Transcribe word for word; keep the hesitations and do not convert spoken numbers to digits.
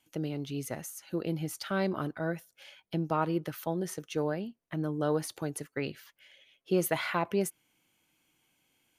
the man Jesus, who in his time on earth embodied the fullness of joy and the lowest points of grief. He is the happiest